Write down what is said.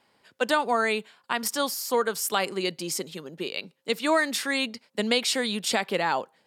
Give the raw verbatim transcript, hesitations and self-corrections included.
But don't worry, I'm still sort of slightly a decent human being. If you're intrigued, then make sure you check it out.